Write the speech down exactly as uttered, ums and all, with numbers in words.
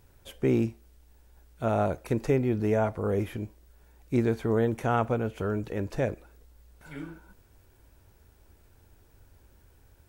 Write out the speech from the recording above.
S B uh, continued the operation either through incompetence or in intent. You